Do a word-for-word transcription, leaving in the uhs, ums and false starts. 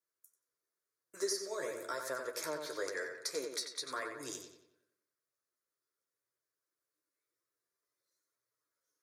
This morning I found a calculator taped to my Wii.